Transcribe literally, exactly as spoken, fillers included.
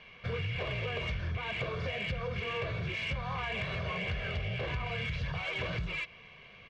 was hopeless. My thoughts and toes were destroyed. I'm balance. I was